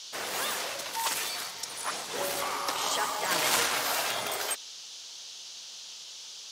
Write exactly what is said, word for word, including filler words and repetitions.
Shut down.